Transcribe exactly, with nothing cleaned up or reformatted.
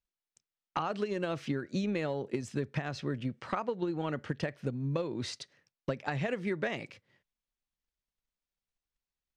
oddly enough, your email is the password you probably want to protect the most, like ahead of your bank.